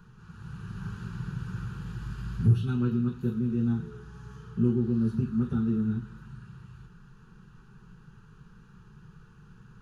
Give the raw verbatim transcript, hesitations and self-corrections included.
घोषणाबाजी मत करने देना, लोगों को नजदीक मत आने देना,